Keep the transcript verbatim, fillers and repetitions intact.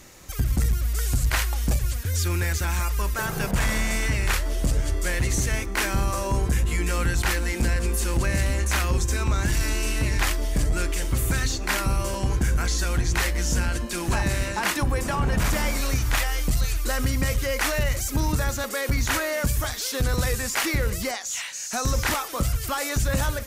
Soon as I hop up out the bed, ready, set, go, you know there's really nothing to it. Toes to my head, looking professional. I show these niggas how to do it. I do it on a daily. Let me make it clear. Smooth as a baby's rear, fresh in the latest gear, yes. Hella proper, fly as a helicopter.